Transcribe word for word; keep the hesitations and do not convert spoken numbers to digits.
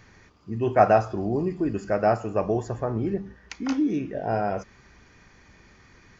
e do cadastro único e dos cadastros da Bolsa Família. E as